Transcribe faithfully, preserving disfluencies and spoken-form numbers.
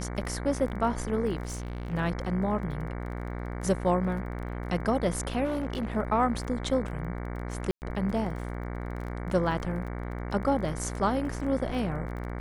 exquisite bas-reliefs, night and morning. The former, a goddess carrying in her arms two children, sleep and death. The latter, a goddess flying through the air,